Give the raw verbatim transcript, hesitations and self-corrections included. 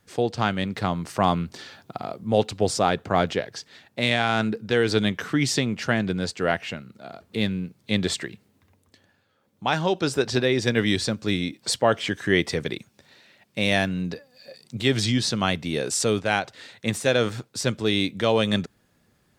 full-time income from uh, multiple side projects. And there's an increasing trend in this direction uh, in industry. My hope is that today's interview simply sparks your creativity and gives you some ideas so that instead of simply going and